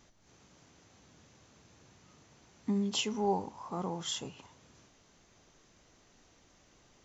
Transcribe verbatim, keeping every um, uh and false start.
ничего хорошей